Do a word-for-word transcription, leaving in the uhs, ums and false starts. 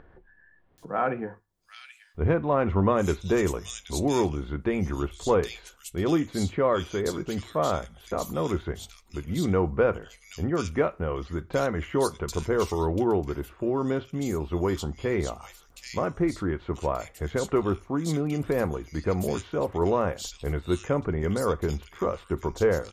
We're out of here. The headlines remind us daily, the world is a dangerous place. The elites in charge say everything's fine, stop noticing. But you know better, and your gut knows that time is short to prepare for a world that is four missed meals away from chaos. My Patriot Supply has helped over three million families become more self-reliant and is the company Americans trust to prepare.